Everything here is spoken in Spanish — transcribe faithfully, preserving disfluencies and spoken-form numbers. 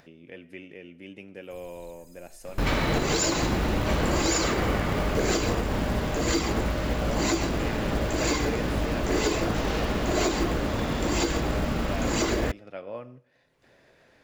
el, el, el building de, lo, de las zonas. El dragón.